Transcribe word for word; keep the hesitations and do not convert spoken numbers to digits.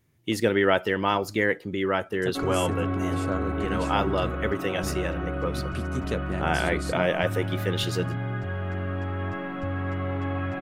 he's going to be right there. Myles Garrett can be right there as well. But, man, you know, I love everything I see out of Nick Bosa. I, I, I think he finishes at the